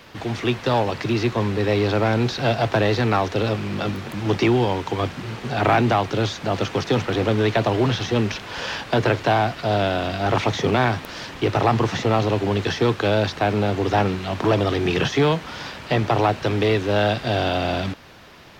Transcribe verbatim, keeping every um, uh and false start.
El conflicte o la crisi, com bé deies abans, apareix en altre motiu o com a arran d'altres qüestions. Per exemple, hem dedicat algunes sessions a tractar, a reflexionar i a parlar amb professionals de la comunicació que estan abordant el problema de la immigració. Hem parlat també de